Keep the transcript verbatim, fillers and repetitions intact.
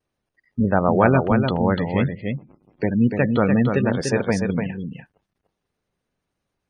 Dabaguala punto org permite actualmente la reserva en línea.